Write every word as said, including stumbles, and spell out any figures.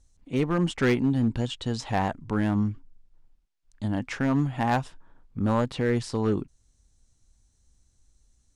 Abram straightened and pitched his hat brim in a trim half-military salute.